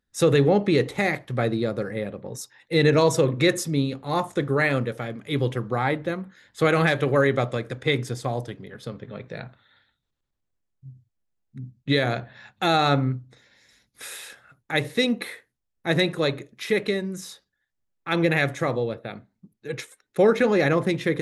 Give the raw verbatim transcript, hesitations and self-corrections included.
so they won't be attacked by the other animals. And it also gets me off the ground if I'm able to ride them, so I don't have to worry about like the pigs assaulting me or something like that. Yeah. Um, I think I think like chickens, I'm gonna have trouble with them. Fortunately, I don't think chickens